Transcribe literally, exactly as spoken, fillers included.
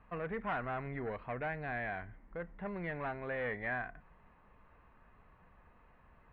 แล้วที่ผ่านมามึงอยู่กับเขาได้ไงอ่ะก็ถ้ามึงยังลังเลอย่างเงี้ย